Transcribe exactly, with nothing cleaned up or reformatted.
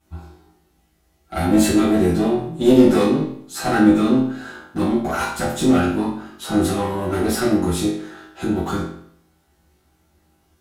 아무리 생각이 돼도 일이든 사람이든 너무 꽉 잡지 말고 선선하게 사는 것이 행복한